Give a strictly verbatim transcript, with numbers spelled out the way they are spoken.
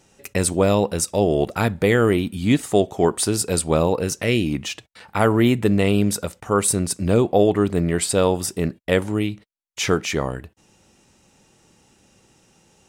as well as old. I bury youthful corpses as well as aged. I read the names of persons no older than yourselves in every churchyard.